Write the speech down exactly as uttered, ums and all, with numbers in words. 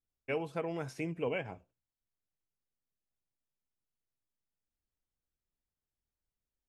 Voy a buscar una simple oveja.